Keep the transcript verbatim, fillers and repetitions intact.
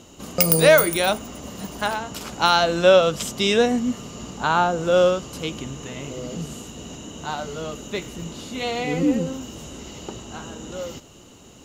There we go. I love stealing. I love taking things. I love fixing shells. I love